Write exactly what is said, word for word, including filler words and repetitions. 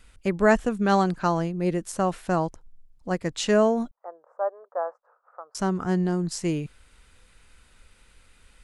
A breath of melancholy made itself felt, like a chill and sudden gust from some unknown sea.